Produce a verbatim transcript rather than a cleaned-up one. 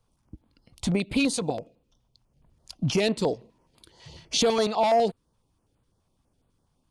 to be peaceable, gentle, showing all